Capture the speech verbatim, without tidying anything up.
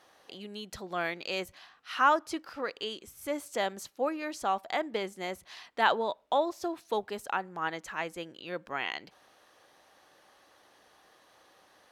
you need to learn is how to create systems for yourself and business that will also focus on monetizing your brand.